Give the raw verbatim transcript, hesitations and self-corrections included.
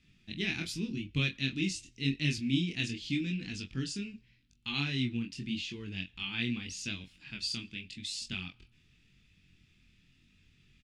Yeah, absolutely. But at least it, as me, as a human, as a person, I want to be sure that I myself have something to stop